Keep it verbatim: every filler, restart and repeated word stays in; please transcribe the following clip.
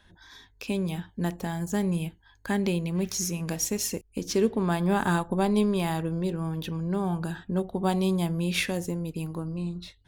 Kenya na Tanzania kandi einemu ekizinga sese ekirikumanywa ahakuba n'emyaro mirungi munonga n'okuba n'enyamaishwa z'emiringo mingi.